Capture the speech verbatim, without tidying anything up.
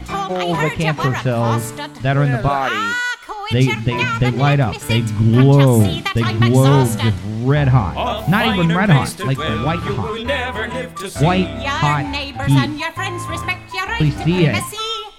all the cancer cells that are in the body, they they, they light up. They glow. They glow just red hot. Not even red hot, like white hot. White hot heat. We see it.